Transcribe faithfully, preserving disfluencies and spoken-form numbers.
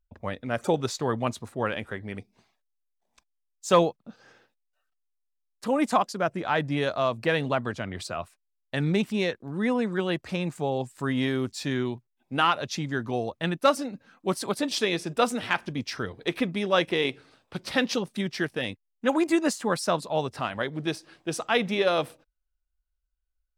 point, and I've told this story once before at an N C R A G meeting. So Tony talks about the idea of getting leverage on yourself and making it really, really painful for you to not achieve your goal. And it doesn't, what's, what's interesting is it doesn't have to be true. It could be like a potential future thing. You know, we do this to ourselves all the time, right? With this, this idea of,